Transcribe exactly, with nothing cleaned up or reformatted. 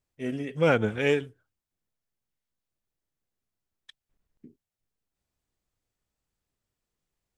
Ele, mano, ele,